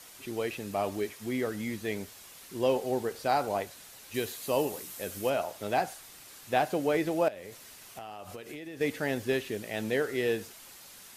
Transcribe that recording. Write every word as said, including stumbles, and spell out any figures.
situation by which we are using low orbit satellites just solely as well. Now that's that's a ways away, uh, but it is a transition, and there is